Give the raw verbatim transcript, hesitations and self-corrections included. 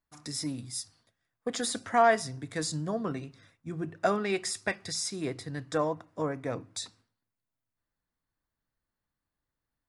disease, which was surprising because normally you would only expect to see it in a dog or a goat.